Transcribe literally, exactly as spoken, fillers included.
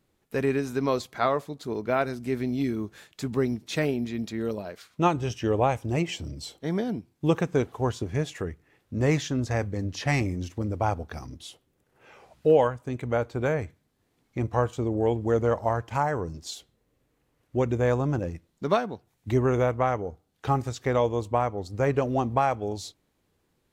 that it is the most powerful tool God has given you to bring change into your life. Not just your life, nations. Amen. Look at the course of history. Nations have been changed when the Bible comes. Or think about today, in parts of the world where there are tyrants. What do they eliminate? The Bible. Get rid of that Bible. Confiscate all those Bibles. They don't want Bibles